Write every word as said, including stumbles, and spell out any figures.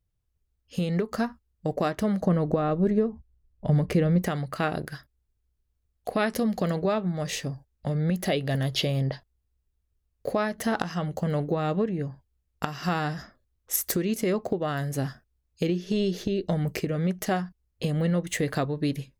Hinduka okwate omukono gwa buryo omu kilomita mukaaga. Kwata omukono gwa bumosho omu mita igana kyenda. Kwata aha mukono gwa buryo aha siturite y'okubanza eri hihi omu kilomita emwe n'obucweka bubiri.